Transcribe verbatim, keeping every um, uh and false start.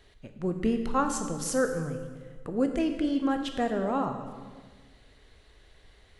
It would be possible, certainly, but would they be much better off?